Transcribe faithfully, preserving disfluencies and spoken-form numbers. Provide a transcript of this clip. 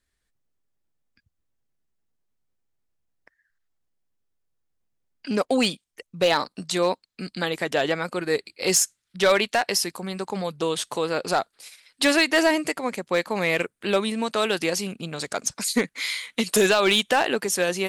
No, uy, vea, yo, m- marica, ya, ya me acordé. Es, yo ahorita estoy comiendo como dos cosas. O sea, yo soy de esa gente como que puede comer lo mismo todos los días y, y no se cansa. Entonces ahorita lo que estoy haciendo